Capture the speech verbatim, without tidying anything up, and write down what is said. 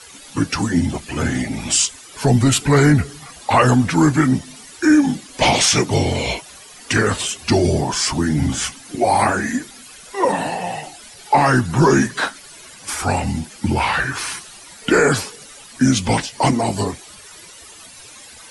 between the planes. From this plane, I am driven impossible. Death's door swings wide. I break from life. Death is but another